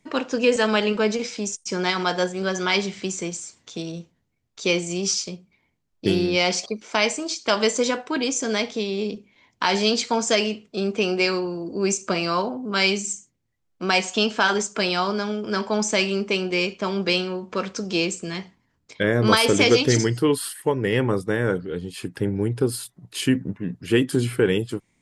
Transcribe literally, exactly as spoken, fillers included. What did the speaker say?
O português é uma língua difícil, né? Uma das línguas mais difíceis que, que existe. E Sim. acho que faz sentido. Talvez seja por isso, né, que a gente consegue entender o, o espanhol, mas, mas quem fala espanhol não, não consegue entender tão bem o português, né? É, a Mas nossa se a língua tem gente. muitos fonemas, né? A gente tem muitos jeitos diferentes.